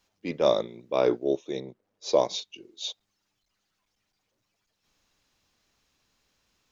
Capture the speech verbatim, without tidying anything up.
be done by wolfing sausages.